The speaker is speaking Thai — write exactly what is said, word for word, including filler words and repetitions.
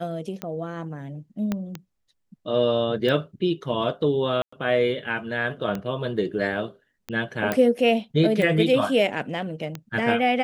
เออที่เขาว่ามันอืมเออเดี๋ยวพี่ขอตัวไปอาบน้ำก่อนเพราะมันดึกแล้วนะครับโอเคโอเคนี่แค่เออเดี๋ยวก็นี้ก่อนจะเคลียร์อาบน้ำเหมือนกันนะครับได้ได้ได้